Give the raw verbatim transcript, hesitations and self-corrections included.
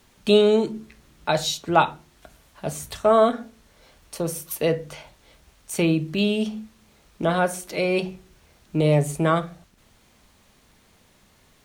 din ashla hastra tostet tebi nahaste nezna